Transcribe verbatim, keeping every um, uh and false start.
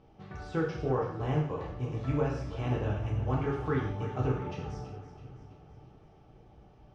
Search for Landboat in the U S, Canada, and Wonder Free in other regions.